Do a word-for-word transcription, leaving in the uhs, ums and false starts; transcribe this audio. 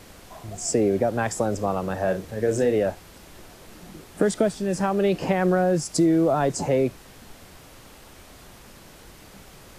Let's see, we got Max Lensmont on my head. There goes Zadia. First question is, how many cameras do I take